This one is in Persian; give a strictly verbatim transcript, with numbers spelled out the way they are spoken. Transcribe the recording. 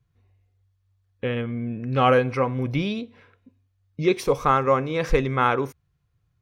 نارندرا مودی یک سخنرانی خیلی معروف